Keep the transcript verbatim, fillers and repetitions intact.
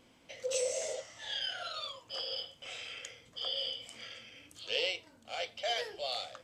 See? I can fly.